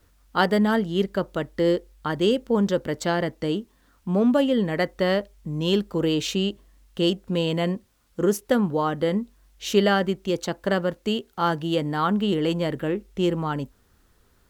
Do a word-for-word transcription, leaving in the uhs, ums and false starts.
அதனால் ஈர்க்கப்பட்டு அதே போன்ற பிரசாரத்தை மும்பையில் நடத்த Neil Qureshi, Keith Menon, Rustom warden, Shiladitya சக்கரவர்த்தி ஆகிய நான்கு இளைஞர்கள் தீர்மானித்தனர்.